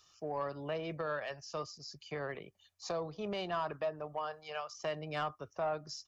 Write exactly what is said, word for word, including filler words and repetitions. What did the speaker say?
for labor and Social Security. So he may not have been the one, you know, sending out the thugs